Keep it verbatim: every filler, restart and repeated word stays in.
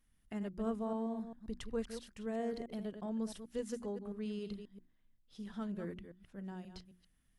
And above all, betwixt dread and an almost physical greed, he hungered for night.